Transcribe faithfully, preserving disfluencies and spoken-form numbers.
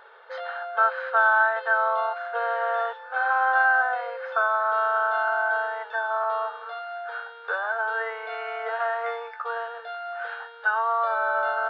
My final fit, my final bellyache with no